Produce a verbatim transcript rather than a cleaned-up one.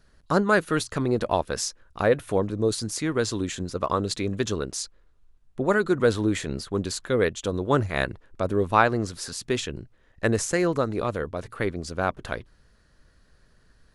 On my first coming into office, I had formed the most sincere resolutions of honesty and vigilance. But what are good resolutions when discouraged on the one hand by the revilings of suspicion, and assailed on the other by the cravings of appetite?